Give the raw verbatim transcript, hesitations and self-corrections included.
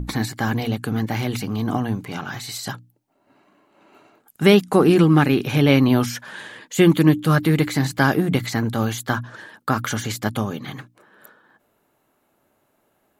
tuhatyhdeksänsataaneljäkymmentä Helsingin olympialaisissa. Veikko Ilmari Helenius, syntynyt tuhatyhdeksänsataayhdeksäntoista, kaksosista toinen.